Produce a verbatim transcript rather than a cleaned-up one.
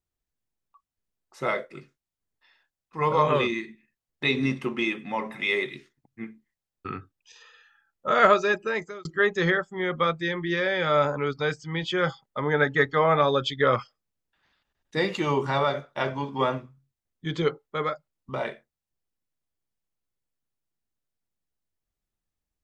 Exactly. Probably uh, they need to be more creative. Mm-hmm. All right, Jose, thanks. That was great to hear from you about the N B A, uh, and it was nice to meet you. I'm going to get going. I'll let you go. Thank you. Have a, a good one. You too. Bye-bye. Bye.